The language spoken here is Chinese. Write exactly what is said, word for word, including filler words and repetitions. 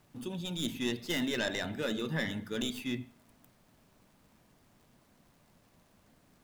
中心地区建立了两个犹太人隔离区。